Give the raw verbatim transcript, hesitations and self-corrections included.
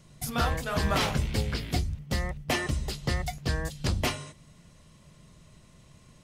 Smoke no more.